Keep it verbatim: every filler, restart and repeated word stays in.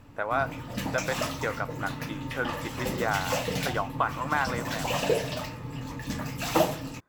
แต่ว่าจะเป็นเกี่ยวกับหนังผีเชิงจิตวิทยาสยองขวัญมากๆเลยแม่